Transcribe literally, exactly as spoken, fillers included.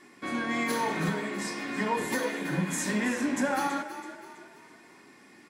Your grace, your fragrance isn't done.